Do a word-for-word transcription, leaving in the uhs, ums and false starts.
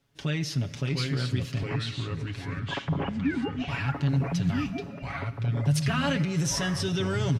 Place and a place, place for everything. Place for everything. What happened tonight? What happened? That's got to be the sense of the room.